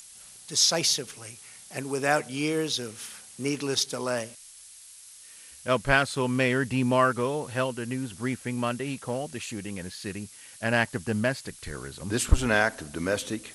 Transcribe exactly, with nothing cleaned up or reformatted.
decisively and without years of needless delay. El Paso Mayor DeMargo held a news briefing Monday. He called the shooting in his city an act of domestic terrorism. This was an act of domestic